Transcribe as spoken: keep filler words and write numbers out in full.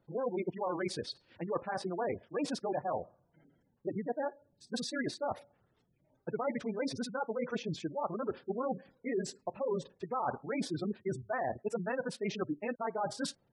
Woe to you if you are a racist and you are passing away. Racists go to hell. Yeah, you get that? This is serious stuff. A divide between races. This is not the way Christians should walk. Remember, the world is opposed to God. Racism is bad. It's a manifestation of the anti-God system.